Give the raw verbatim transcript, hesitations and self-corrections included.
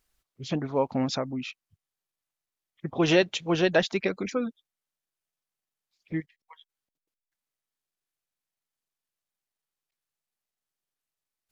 afin de voir comment ça bouge. Tu projettes, tu projettes d'acheter quelque chose? Tu-